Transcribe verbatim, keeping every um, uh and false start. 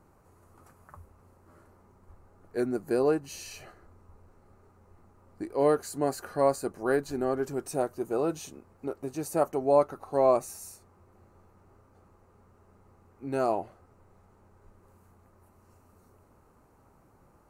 In the village, the orcs must cross a bridge in order to attack the village. No, they just have to walk across. No.